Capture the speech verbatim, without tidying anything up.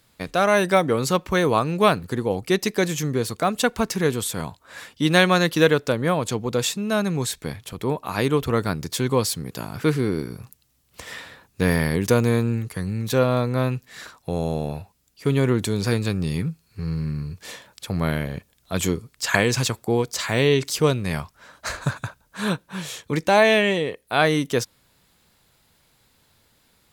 딸아이가 면사포에 왕관 그리고 어깨띠까지 준비해서 깜짝 파티를 해줬어요. 이날만을 기다렸다며 저보다 신나는 모습에 저도 아이로 돌아간 듯 즐거웠습니다. 흐흐. 네, 일단은 굉장한 어, 효녀를 둔 사연자님, 음, 정말 아주 잘 사셨고 잘 키웠네요. 우리 딸 아이께서